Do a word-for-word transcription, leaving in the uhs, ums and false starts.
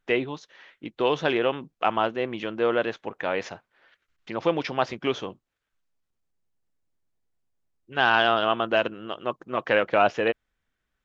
de hijos y todos salieron a más de millón de dólares por cabeza. Si no fue mucho más incluso. Nada, no, no va a mandar, no, no, no creo que va a hacer